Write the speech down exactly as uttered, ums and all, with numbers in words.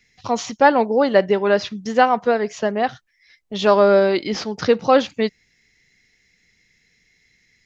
principal, en gros, il a des relations bizarres un peu avec sa mère. Genre, euh, ils sont très proches, mais